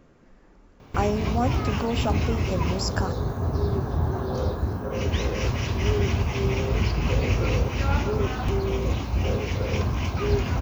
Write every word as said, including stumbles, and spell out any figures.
I want to go shopping in Muscat.